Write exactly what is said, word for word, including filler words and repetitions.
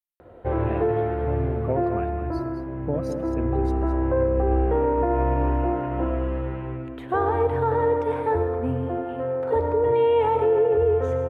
and gold highlights, post symptoms. Tried hard to help me, put me at ease.